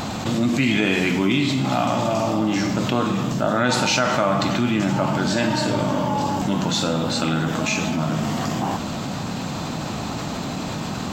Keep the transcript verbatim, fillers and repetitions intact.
Un pic de egoism la unii jucători, dar în rest, așa ca atitudine, ca prezență, nu pot să, să le reproșez mare.